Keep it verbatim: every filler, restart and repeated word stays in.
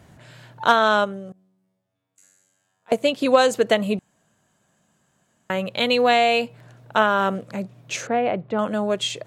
Um, I think he was, but then he dying anyway. Um, I Trey, I don't know which